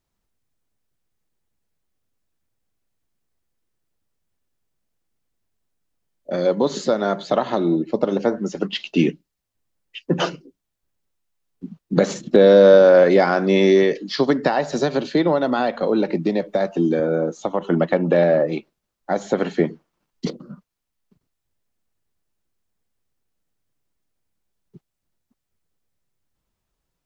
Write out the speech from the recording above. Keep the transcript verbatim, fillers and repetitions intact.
أه، بص انا بصراحه الفتره اللي فاتت ما سافرتش كتير. بس أه، يعني شوف انت عايز تسافر فين وانا معاك اقول لك الدنيا بتاعت السفر في المكان ده ايه. عايز تسافر فين؟